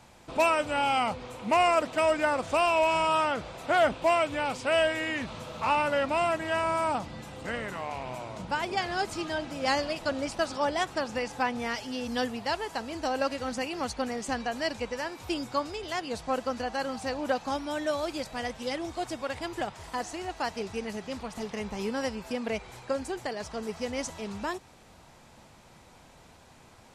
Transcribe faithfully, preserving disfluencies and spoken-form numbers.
España, marca Oyarzábal, España seis, Alemania cero. Vaya noche inolvidable con estos golazos de España, y inolvidable también todo lo que conseguimos con el Santander, que te dan cinco mil labios por contratar un seguro. ¿Cómo lo oyes? Para alquilar un coche, por ejemplo. Así de fácil. Tienes de tiempo hasta el treinta y uno de diciembre. Consulta las condiciones en Banco.